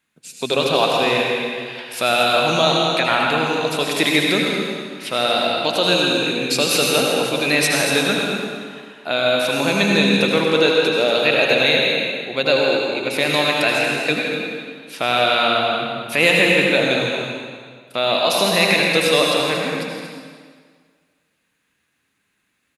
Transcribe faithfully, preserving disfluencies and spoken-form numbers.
قدراتها العقلية. فهُم كان عندهم أطفال كتير جدًا، فبطل المسلسل ده المفروض إن هي اسمها إليفن. آآ فالمهم إن التجارب بدأت تبقى غير آدمية، وبدأوا يبقى فيها نوع من التعذيب وكده. ف فهي هربت بقى منهم. فأصلًا هي كانت طفلة وقت ما هربت.